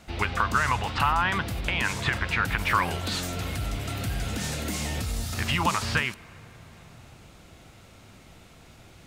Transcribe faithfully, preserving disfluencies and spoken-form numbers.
with programmable time and temperature controls. If you want to save